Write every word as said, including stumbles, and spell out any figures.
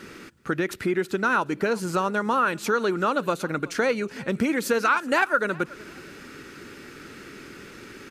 predicts Peter's denial because it's on their mind. Surely none of us are going to betray you. And Peter says, I'm never going to betray you.